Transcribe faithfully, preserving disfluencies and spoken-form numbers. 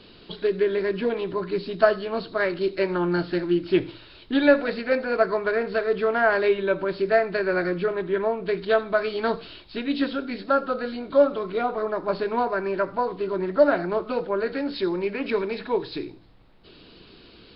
delle regioni perché si taglino sprechi e non servizi. Il Presidente della Conferenza regionale, il Presidente della Regione Piemonte Chiambarino, si dice soddisfatto dell'incontro che apre una fase nuova nei rapporti con il Governo dopo le tensioni dei giorni scorsi.